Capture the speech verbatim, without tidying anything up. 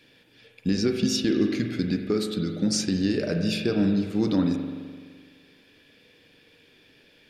Les officiers occupent des postes de conseillers à différents niveaux dans les